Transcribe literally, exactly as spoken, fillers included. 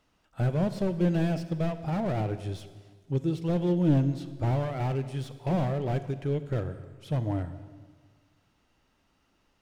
I have also been asked about power outages. With this level of winds, power outages are likely to occur somewhere.